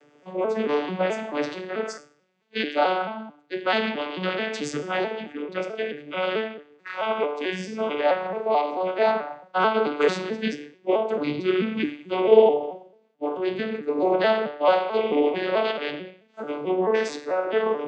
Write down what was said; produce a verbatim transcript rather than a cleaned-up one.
What we don't ask questions. It uh, it might be not anticipate if you just get know how it is not that for that. Now the question is this: what do we do with the law? What do we do with the law now? Like the law the other end, and the law is